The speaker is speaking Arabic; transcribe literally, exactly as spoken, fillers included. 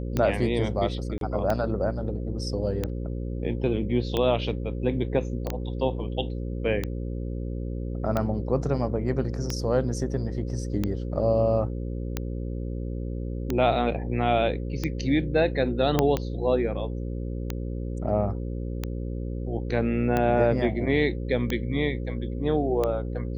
لا في يعني ايه كيس ب مفيش عشرة سنت، كيس ب انا انا عشرة؟ اللي انا اللي بجيب الصغير. انت اللي بتجيب الصغير عشان تلاقيك بتكسل تحطه في طبق فبتحطه في كوبايه. انا من كتر ما بجيب الكيس الصغير نسيت ان في كيس كبير. اه لا احنا الكيس الكبير ده كان زمان هو الصغير اصلا، اه وكان آه، الدنيا. بجنيه، كان بجنيه كان بجنيه وكان